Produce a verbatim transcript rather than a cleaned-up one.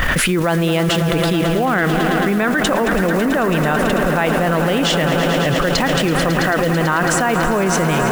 If you run the engine to keep warm, remember to open a window enough to provide ventilation and protect you from carbon monoxide poisoning.